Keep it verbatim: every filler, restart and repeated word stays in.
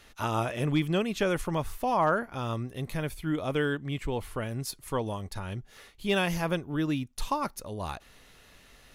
Uh, and we've known each other from afar um, and kind of through other mutual friends for a long time. He and I haven't really talked a lot.